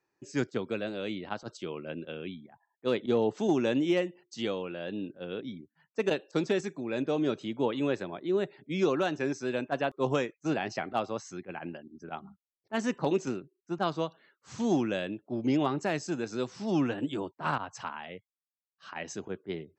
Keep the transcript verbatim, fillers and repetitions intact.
只有九个人而已，他说九人而已啊。各位，有妇人焉，九人而已。这个纯粹是古人都没有提过，因为什么？因为鱼有乱成十人，大家都会自然想到说十个男人，你知道吗？但是孔子知道说，妇人，古明王在世的时候，妇人有大才，还是会被